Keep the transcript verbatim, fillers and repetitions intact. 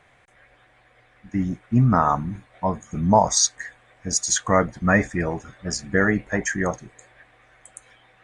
The Imam of the mosque has described Mayfield as very patriotic.